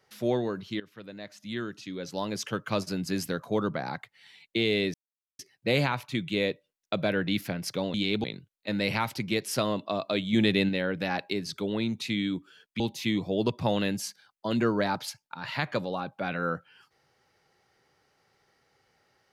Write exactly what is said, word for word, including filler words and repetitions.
forward here for the next year or two, as long as Kirk Cousins is their quarterback, is they have to get a better defense going, be able, and they have to get some uh, a unit in there that is going to be able to hold opponents under wraps a heck of a lot better